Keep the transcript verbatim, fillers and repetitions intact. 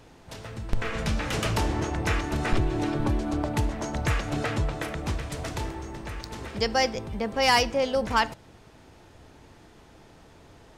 డెబ్బై డెబ్బై ఐదేళ్లు భారత